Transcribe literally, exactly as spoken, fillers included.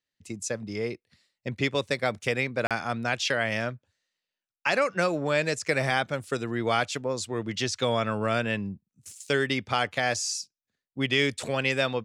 nineteen seventy-eight. And people think I'm kidding, but I, I'm not sure I am. I don't know when it's going to happen for the rewatchables where we just go on a run and thirty podcasts we do, twenty of them will